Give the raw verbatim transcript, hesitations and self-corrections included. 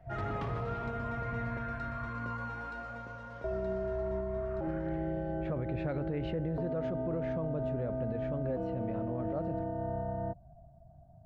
সবাইকে স্বাগত এশিয়া নিউজে। দর্শক পুরো সংবাদ জুড়ে আপনাদের সঙ্গে আছে আমি আনোয়ার রাজ।